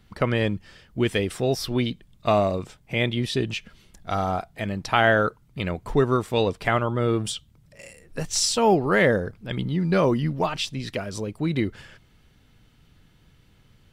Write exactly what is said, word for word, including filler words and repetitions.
come in with a full suite of hand usage, uh, an entire, you know, quiver full of counter moves. That's so rare. I mean, you know, you watch these guys like we do.